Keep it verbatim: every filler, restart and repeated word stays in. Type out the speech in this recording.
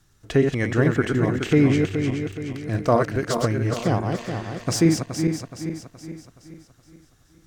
taking a drink or two on occasion, and thought it could explain the account. Now, see,